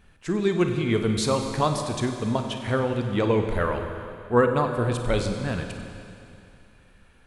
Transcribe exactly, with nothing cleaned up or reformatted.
Truly would he of himself constitute the much heralded Yellow Peril, were it not for his present management.